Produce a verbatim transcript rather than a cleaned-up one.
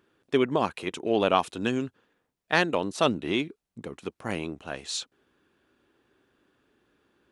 They would market all that afternoon, and on Sunday go to the praying place.